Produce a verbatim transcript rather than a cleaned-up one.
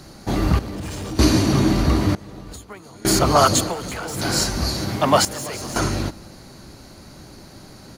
Spring Oaks are large broadcasters. I must disable them.